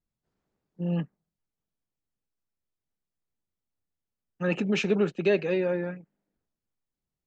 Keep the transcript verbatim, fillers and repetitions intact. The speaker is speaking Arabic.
مم. انا اكيد مش هجيب له ارتجاج، ايوه ايوه ايوه.